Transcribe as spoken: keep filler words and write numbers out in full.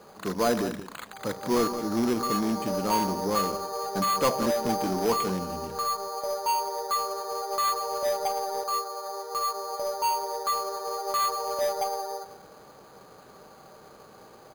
provided by poor rural communities around the world, and stop listening to the water engineers.